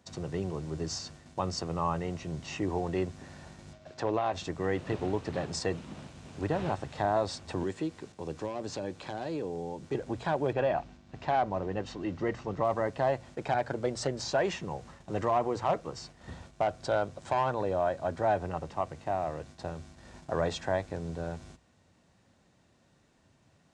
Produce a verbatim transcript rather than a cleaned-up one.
of England with this one seventy-nine engine shoehorned in. To a large degree, people looked at that and said, we don't know if the car's terrific or the driver's okay, or we can't work it out. The car might have been absolutely dreadful and the driver okay. The car could have been sensational and the driver was hopeless. But um, finally, I, I drove another type of car at um, a racetrack, and uh,